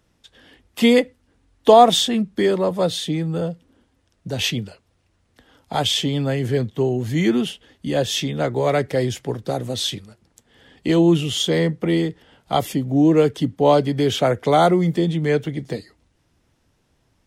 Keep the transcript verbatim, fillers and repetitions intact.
que torcem pela vacina da China. A China inventou o vírus e a China agora quer exportar vacina. Eu uso sempre a figura que pode deixar claro o entendimento que tenho.